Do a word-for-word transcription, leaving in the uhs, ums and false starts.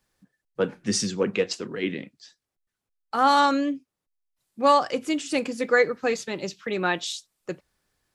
but this is what gets the ratings? Um, well, it's interesting because The Great Replacement is pretty much the